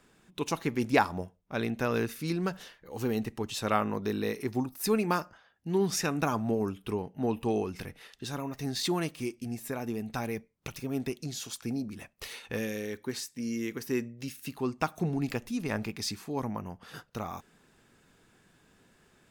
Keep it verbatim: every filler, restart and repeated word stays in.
tutto ciò che vediamo all'interno del film. Ovviamente poi ci saranno delle evoluzioni, ma non si andrà molto, molto oltre. Ci sarà una tensione che inizierà a diventare praticamente insostenibile. Eh, questi, queste difficoltà comunicative anche che si formano tra